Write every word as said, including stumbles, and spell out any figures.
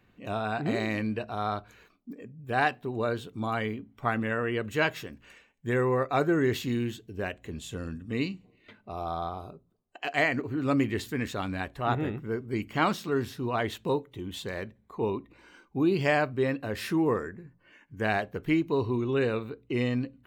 uh, mm-hmm. and uh, that was my primary objection. There were other issues that concerned me. Uh, and let me just finish on that topic. Mm-hmm. The, the counselors who I spoke to said, quote, "We have been assured that the people who live in